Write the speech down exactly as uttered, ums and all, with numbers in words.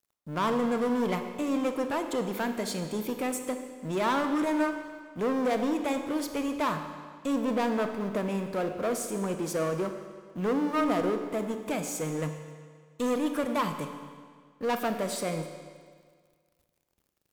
Val novemila e l'equipaggio di Fantascientificast vi augurano lunga vita e prosperità e vi danno appuntamento al prossimo episodio lungo la rotta di Kessel. E ricordate, la fantascienza